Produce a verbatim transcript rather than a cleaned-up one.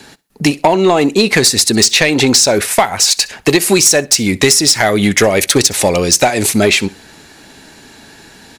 the online ecosystem is changing so fast that if we said to you, this is how you drive Twitter followers, that information